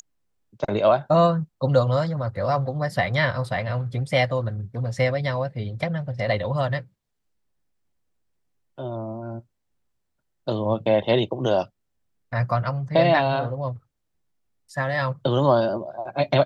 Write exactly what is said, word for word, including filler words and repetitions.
Tài liệu á. Ờ cũng được nữa, nhưng mà kiểu ông cũng phải soạn nha, ông soạn ông chuyển xe tôi mình kiểu mình share với nhau á, thì chắc nó sẽ đầy đủ hơn á. Ờ, ừ, ok thế thì cũng được. À còn ông thấy Thế anh Đăng rồi à, đúng không? Sao đấy ông? ừ đúng rồi, anh, anh,